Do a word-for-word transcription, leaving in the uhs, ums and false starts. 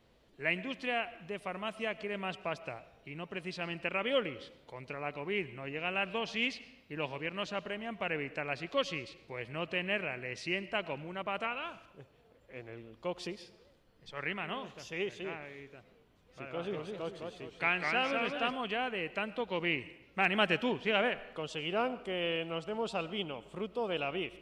La industria de farmacia quiere más pasta y no precisamente raviolis. Contra la COVID no llegan las dosis y los gobiernos se apremian para evitar la psicosis. Pues no tenerla les sienta como una patada. En el coxis. Eso rima, ¿no? Sí, sí. Psicosis, vale, vale. Psicosis. Cansados estamos ya de tanto COVID. Va, anímate tú, sigue a ver. Conseguirán que nos demos al vino, fruto de la vid.